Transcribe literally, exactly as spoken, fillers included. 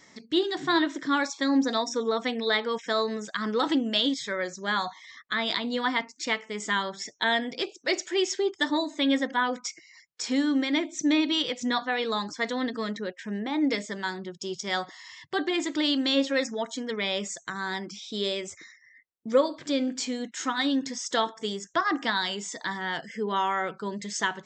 being a fan of the Cars films and also loving Lego films and loving Mater as well, I, I knew I had to check this out. And it's it's pretty sweet. The whole thing is about two minutes maybe. It's not very long, so I don't want to go into a tremendous amount of detail. But basically, Mater is watching the race and he is roped into trying to stop these bad guys uh, who are going to sabotage